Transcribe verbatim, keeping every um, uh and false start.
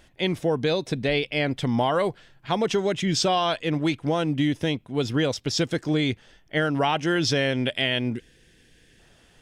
in for Bill today and tomorrow. How much of what you saw in week one do you think was real, specifically Aaron Rodgers and and